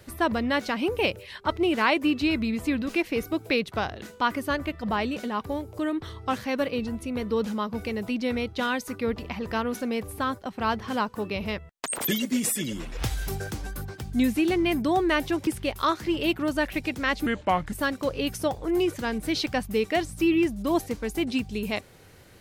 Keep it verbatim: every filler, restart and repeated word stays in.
हिस्सा बनना चाहेंगे? अपनी राय दीजिए बीबीसी उर्दू के फेसबुक पेज पर। पाकिस्तान के कबायली इलाकों कुरम और खैबर एजेंसी में दो धमाकों के नतीजे में चार सिक्योरिटी एहलकारों समेत सात अफराद हलाक हो गए हैं। बीबीसी न्यूजीलैंड ने दो मैचों के आखिरी एक रोजा क्रिकेट मैच में पाकिस्तान को एक सौ उन्नीस रन से शिकस्त देकर सीरीज दो सिफर से जीत ली है।